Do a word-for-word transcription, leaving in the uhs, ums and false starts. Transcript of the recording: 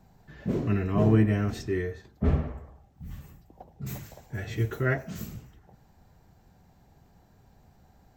running all the way downstairs. That's your crack.